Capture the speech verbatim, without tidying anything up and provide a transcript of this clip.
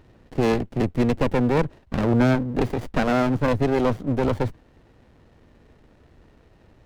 que, que tiene que atender a una desescalada, vamos a decir, de los, de los